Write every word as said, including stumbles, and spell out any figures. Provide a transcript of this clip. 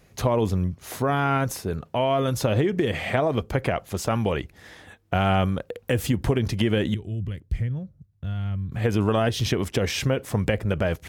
titles in France and Ireland, so he would be a hell of a pickup for somebody. Um, if you're putting together your All Black panel, um, has a relationship with Joe Schmidt from back in the day of